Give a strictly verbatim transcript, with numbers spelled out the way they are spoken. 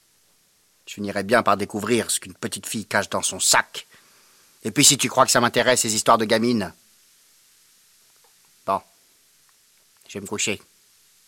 Tu finirais bien par découvrir ce qu'une petite fille cache dans son sac. Et puis si tu crois que ça m'intéresse, ces histoires de gamines. Bon, je vais me coucher.